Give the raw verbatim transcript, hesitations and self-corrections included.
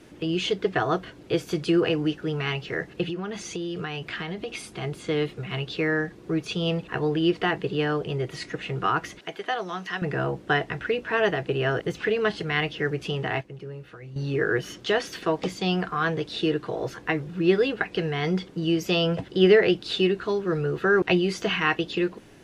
that you should develop is to do a weekly manicure. If you want to see my kind of extensive manicure routine, I will leave that video in the description box. I did that a long time ago, but I'm pretty proud of that video. It's pretty much a manicure routine that I've been doing for years. Just focusing on the cuticles. I really recommend using either a cuticle remover. I used to have a cuticle